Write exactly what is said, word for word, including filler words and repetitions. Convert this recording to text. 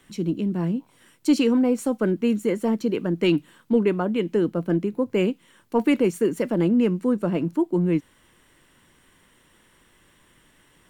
Truyền hình Yên Bái. Chương trình hôm nay sau phần tin diễn ra trên địa bàn tỉnh, mục điểm báo điện tử và phần tin quốc tế, phóng viên thời sự sẽ phản ánh niềm vui và hạnh phúc của người